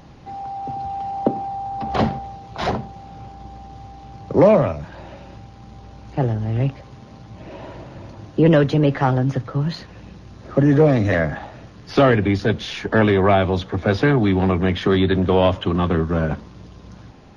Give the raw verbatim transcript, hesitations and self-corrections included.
Laura. Hello, Eric. You know Jimmy Collins, of course. What are you doing here? Sorry to be such early arrivals, Professor. We wanted to make sure you didn't go off to another uh,